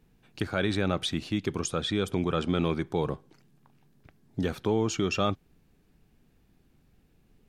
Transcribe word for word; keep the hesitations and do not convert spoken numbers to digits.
και χαρίζει αναψυχή και προστασία στον κουρασμένο οδηπόρο. Γι' αυτό όσοι ως άνθρωποι